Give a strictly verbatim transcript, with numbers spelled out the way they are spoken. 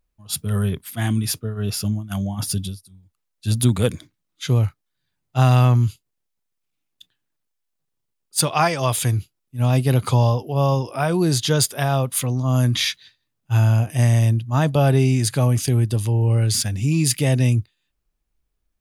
spirit, family spirit, someone that wants to just do just do good. Sure. Um, so I often, you know, I get a call. Well, I was just out for lunch, uh, and my buddy is going through a divorce, and he's getting